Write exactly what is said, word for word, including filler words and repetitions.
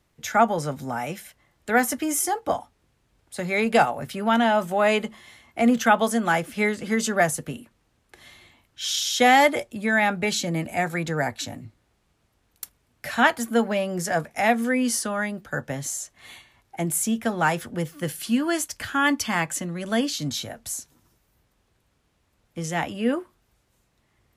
troubles of life, the recipe is simple. So here you go. If you want to avoid any troubles in life, here's, here's your recipe. Shed your ambition in every direction. Cut the wings of every soaring purpose and seek a life with the fewest contacts and relationships. Is that you?